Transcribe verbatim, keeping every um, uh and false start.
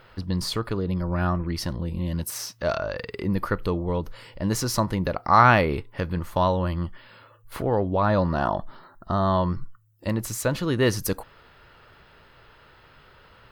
has been circulating around recently, and it's uh, in the crypto world. And this is something that I have been following for a while now. Um, and it's essentially this. It's a